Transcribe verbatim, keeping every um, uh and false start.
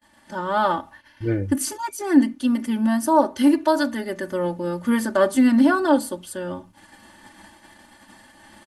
다 네. 그 친해지는 느낌이 들면서 되게 빠져들게 되더라고요. 그래서 나중에는 헤어나올 수 없어요.